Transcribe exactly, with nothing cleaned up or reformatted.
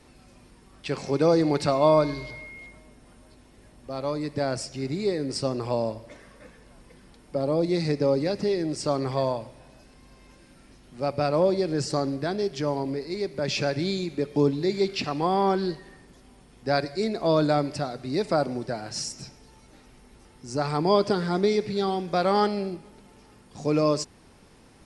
که خدای متعال برای دستگیری انسانها، برای هدایت انسانها و برای رساندن جامعه بشری به قله کمال در این عالم تعبیه فرموده است. زحمات همه پیامبران خلاص